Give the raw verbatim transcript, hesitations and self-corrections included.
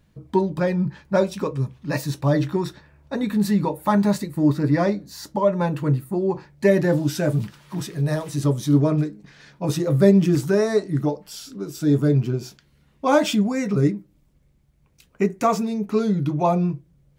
bullpen notes. You've got the letters page, of course, and you can see you've got Fantastic Four thirty-eight, Spider-Man twenty-four, Daredevil seven. Of course, it announces obviously the one that, obviously Avengers there. You've got, let's see, Avengers. Well, actually, weirdly, it doesn't include the one